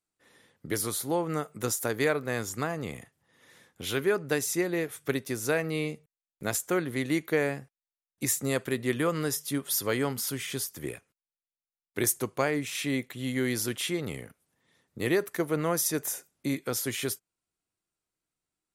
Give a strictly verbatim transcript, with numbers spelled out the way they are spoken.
Безусловно, достоверное знание живет доселе в притязании на столь великое и с неопределенностью в своем существе. Приступающие к ее изучению нередко выносят и осуществляют